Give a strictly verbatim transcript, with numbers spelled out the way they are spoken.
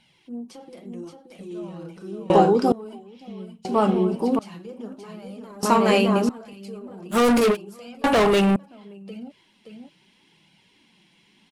Ừm, chấp nhận được thì, ờ, cứ cố thôi. Ừm, chứ còn cũng chả biết được chả biết được sau này nếu mà thị trường ổn hơn thì mình sẽ bắt đầu mình tính tính